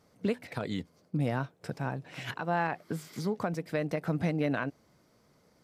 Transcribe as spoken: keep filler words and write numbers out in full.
Blick? K I. Ja, total. Aber so konsequent der Companion an